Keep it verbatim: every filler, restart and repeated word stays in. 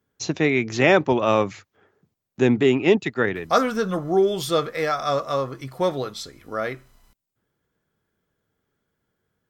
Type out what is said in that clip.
specific example of them being integrated. Other than the rules of, uh, of equivalency, right?